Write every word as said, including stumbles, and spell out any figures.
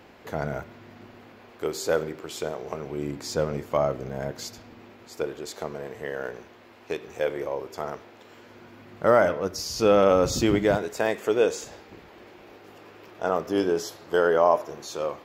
kind of go seventy percent one week, seventy-five the next, instead of just coming in here and hitting heavy all the time. All right, let's uh, see what we got in the tank for this. I don't do this very often, so